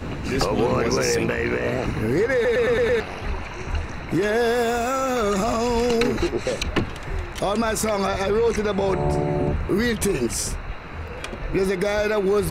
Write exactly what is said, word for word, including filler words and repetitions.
This oh boy, win, baby. Hit it. Yeah. All my song, I, I wrote it about real things. There's a guy that was